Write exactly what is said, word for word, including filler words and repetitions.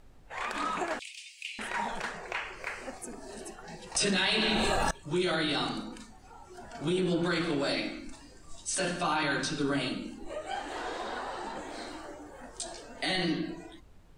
Tonight, we are young. We will break away, set fire to the rain. And